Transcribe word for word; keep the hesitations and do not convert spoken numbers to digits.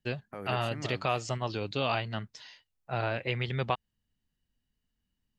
Ha, öyle bir şey Aa, mi direkt varmış? ağızdan alıyordu aynen. Aa, Emil'imi